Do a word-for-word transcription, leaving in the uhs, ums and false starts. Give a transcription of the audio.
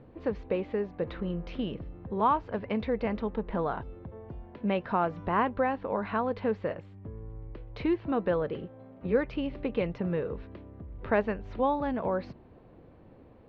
of spaces between teeth, loss of interdental papilla, may cause bad breath or halitosis. Tooth mobility. Your teeth begin to move. Present swollen or